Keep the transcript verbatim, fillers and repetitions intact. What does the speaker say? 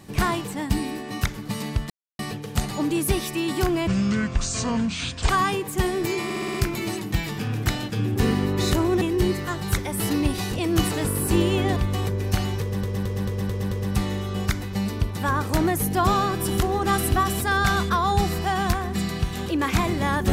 Um die sich die Jungen Nixon streiten. Schon Kind hat es mich interessiert, warum es dort, wo das Wasser aufhört, immer heller wird.